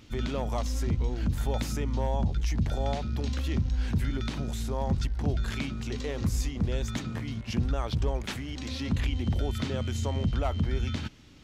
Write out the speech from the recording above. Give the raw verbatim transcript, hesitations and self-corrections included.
Et l'enracer, oh. Forcément tu prends ton pied. Vu le pourcent d'hypocrites, les M C n'est stupide. Je nage dans le vide et j'écris des grosses merdes sans mon Blackberry.